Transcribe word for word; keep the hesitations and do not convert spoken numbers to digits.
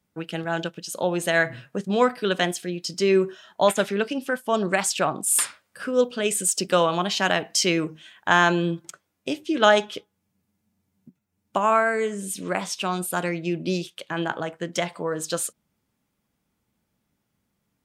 Weekend Roundup, which is always there with more cool events for you to do. Also, if you're looking for fun restaurants, cool places to go, I want to shout out to, um, if you like bars, restaurants that are unique and that like the decor is just